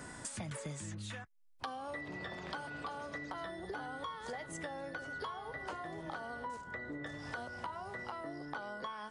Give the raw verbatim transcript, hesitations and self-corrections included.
senses. Oh, oh, oh, oh, oh, let's go.